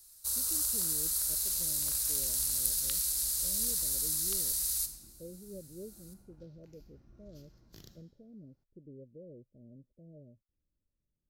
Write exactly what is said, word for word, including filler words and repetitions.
He continued at the grammar school, however, only about a year, though he had risen to the head of his class and promised to be a very fine scholar.